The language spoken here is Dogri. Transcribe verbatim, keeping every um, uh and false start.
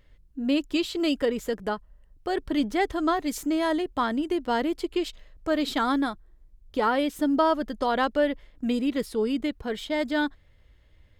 में किश नेईं करी सकदा पर फ्रिज्जै थमां रिसने आह्‌ले पानी दे बारे च किश परेशान आं। क्या एह् संभावत तौरा पर मेरी रसोई दे फर्शै जां